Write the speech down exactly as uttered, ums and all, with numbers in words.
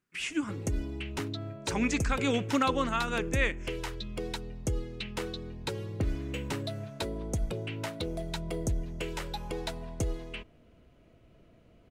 필요합니다. 정직하게 오픈하고 나아갈 때